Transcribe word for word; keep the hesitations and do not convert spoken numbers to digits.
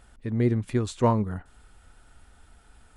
It made him feel stronger.